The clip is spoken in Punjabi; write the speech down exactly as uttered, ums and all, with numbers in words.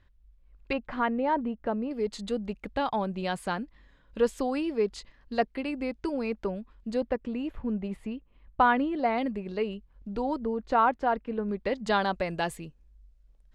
ਪਖਾਨਿਆਂ ਦੀ ਕਮੀ ਵਿੱਚ ਜੋ ਦਿੱਕਤਾਂ ਆਉਂਦੀਆਂ ਸਨ, ਰਸੋਈ ਵਿੱਚ ਲੱਕੜੀ ਦੇ ਧੂੰਏਂ ਤੋਂ ਜੋ ਤਕਲੀਫ਼ ਹੁੰਦੀ ਸੀ, ਪਾਣੀ ਲੈਣ ਦੇ ਲਈ ਦੋ ਦੋ, ਚਾਰ ਚਾਰ ਕਿਲੋਮੀਟਰ ਜਾਣਾ ਪੈਂਦਾ ਸੀ.